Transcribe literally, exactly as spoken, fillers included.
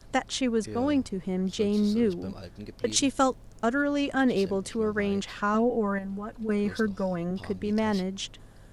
That she was going to him, Jane knew, but she felt utterly unable to arrange how or in what way her going could be managed.